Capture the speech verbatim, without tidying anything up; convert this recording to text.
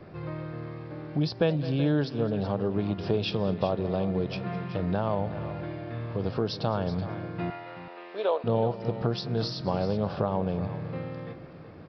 We spend years learning how to read facial and body language, and now, for the first time, we don't know if the person is smiling or frowning.